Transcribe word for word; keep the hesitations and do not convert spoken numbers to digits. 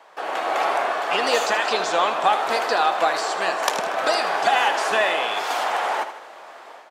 In the attacking zone, puck picked up by Smith. Big pad save.